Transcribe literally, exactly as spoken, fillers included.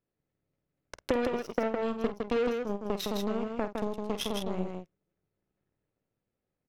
Кто исполнитель песни «Тишины, потом тишины»?